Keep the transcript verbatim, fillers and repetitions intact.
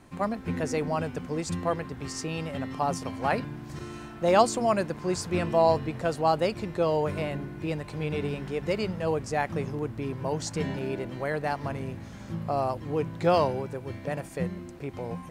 Department because they wanted the police department to be seen in a positive light. They also wanted the police to be involved because while they could go and be in the community and give, they didn't know exactly who would be most in need and where that money uh, would go that would benefit people.